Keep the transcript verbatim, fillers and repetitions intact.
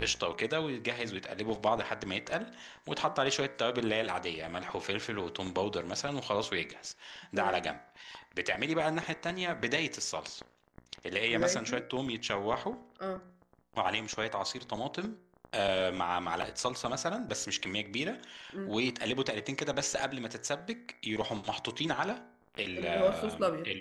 قشطه وكده، ويتجهز ويتقلبوا في بعض لحد ما يتقل، ويتحط عليه شويه توابل اللي هي العاديه، ملح وفلفل وتوم باودر مثلا، وخلاص ويجهز. ده على جنب. بتعملي بقى الناحيه التانيه بدايه الصلصه، اللي هي مثلا شويه توم يتشوحوا اه وعليهم شويه عصير طماطم آه مع معلقه صلصه مثلا، بس مش كميه كبيره، مم. ويتقلبوا تقليبتين كده، بس قبل ما تتسبك يروحوا محطوطين على اللي هو الصوص ال- الابيض.